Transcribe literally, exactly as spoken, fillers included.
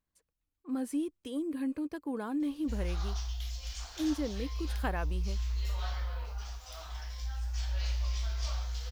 مزید تین گھنٹوں تک اڑان نہیں بھرے گی۔ انجن میں کچھ خرابی ہے۔